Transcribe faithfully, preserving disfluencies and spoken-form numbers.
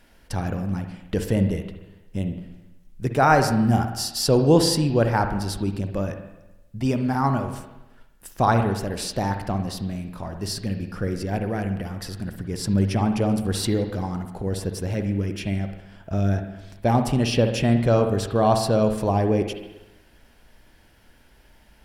title and like defend it. And the guy's nuts. So we'll see what happens this weekend, but the amount of fighters that are stacked on this main card, this is going to be crazy. I had to write them down because I was going to forget somebody. John Jones versus Cyril Gane, of course, that's the heavyweight champ. Uh, Valentina Shevchenko versus Grasso, flyweight.